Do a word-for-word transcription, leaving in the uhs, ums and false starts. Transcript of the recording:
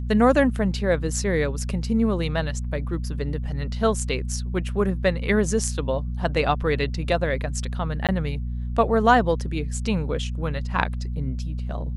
The northern frontier of Assyria was continually menaced by groups of independent hill states, which would have been irresistible had they operated together against a common enemy, but were liable to be extinguished when attacked in detail.